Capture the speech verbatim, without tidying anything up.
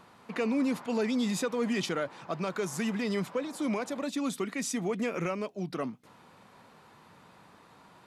Накануне в половине десятого вечера. Однако с заявлением в полицию мать обратилась только сегодня рано утром.